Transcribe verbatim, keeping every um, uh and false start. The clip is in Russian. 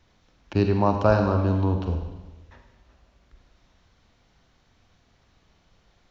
перемотай на минуту